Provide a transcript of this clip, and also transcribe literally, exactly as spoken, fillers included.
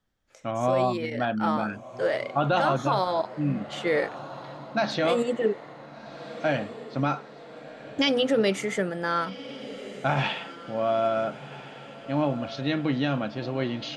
所哦，以明白明白。嗯，对，好的刚好的，好嗯，是。那行，那你准哎，什么？那你准备吃什么呢？哎，我因为我们时间不一样嘛，其实我已经吃。